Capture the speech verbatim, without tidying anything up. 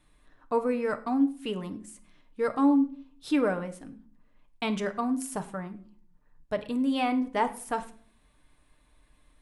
over your own feelings, your own heroism, and your own suffering. But in the end, that suffering